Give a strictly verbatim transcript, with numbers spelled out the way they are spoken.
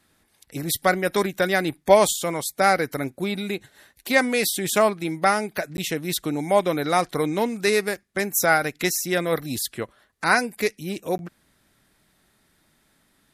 I risparmiatori italiani possono stare tranquilli. Chi ha messo i soldi in banca, dice Visco in un modo o nell'altro, non deve pensare che siano a rischio. Anche gli obbligati